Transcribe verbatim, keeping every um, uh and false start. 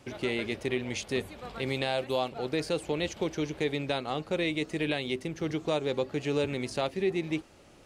Türkiye'ye getirilmişti. Emine Erdoğan, Odessa Soneçko Çocuk Evi'nden Ankara'ya getirilen yetim çocuklar ve bakıcılarını misafir edildik.